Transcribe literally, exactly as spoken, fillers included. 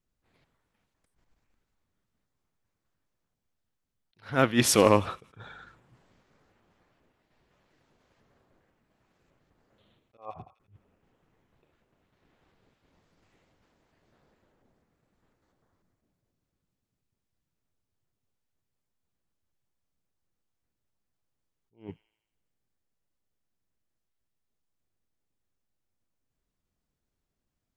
بيسو اه. آه. مم.